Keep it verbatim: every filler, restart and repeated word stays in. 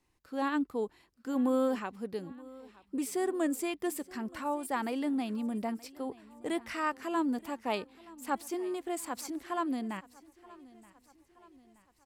थाखोआ आंखौ गोमोहाबहोदों। बिसोर मोनसे गोसोखांथाव जानाय लोंनायनि मोनदांथिखौ रोखा खालामनो थाखाय साबसिननिफ्राय साबसिन खालामनो नाजागासिनो।